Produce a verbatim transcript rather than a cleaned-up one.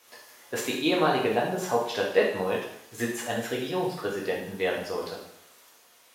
dass die ehemalige Landeshauptstadt Detmold Sitz eines Regierungspräsidenten werden sollte.